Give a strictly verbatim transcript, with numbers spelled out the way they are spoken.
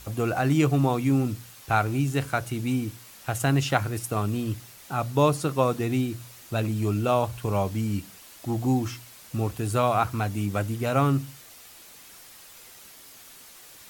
عبدالعلی همایون، پرویز خطیبی، حسن شهرستانی، عباس قادری، ولی الله ترابی، گوگوش، مرتضی احمدی و دیگران